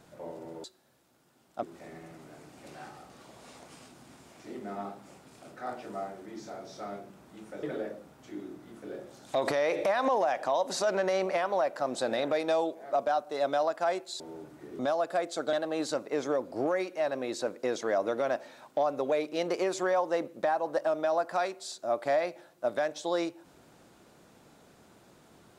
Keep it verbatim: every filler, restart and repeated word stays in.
Okay, Amalek. All of a sudden the name Amalek comes in. Anybody know about the Amalekites? Amalekites are enemies of Israel, great enemies of Israel. They're going to, on the way into Israel, they battled the Amalekites, okay? Eventually,